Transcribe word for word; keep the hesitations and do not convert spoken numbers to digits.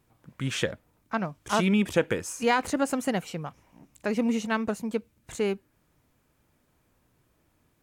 píše. Ano. Přímý přepis. Já třeba jsem si nevšimla. Takže můžeš nám prosím tě při...